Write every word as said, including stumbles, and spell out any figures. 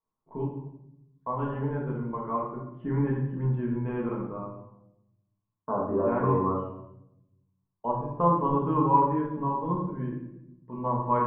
Kut, sana yemin ederim bak artık kimin eli kimin cebindeye döndü ha. Ha biraz da o Yani var. asistan tanıdığı var diye sınavda nasıl bir bundan fayda